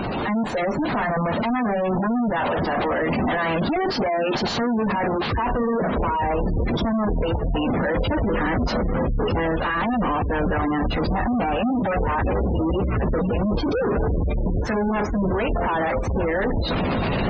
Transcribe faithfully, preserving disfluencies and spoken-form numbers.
I'm Sarah Farnham with N R A Women's Outlet dot org, and I am here today to show you how to properly apply camera-based feed for a turkey hunt, because I am also going on a turkey hunt in May, so I thought it would be a good thing to do. So we have some great products here.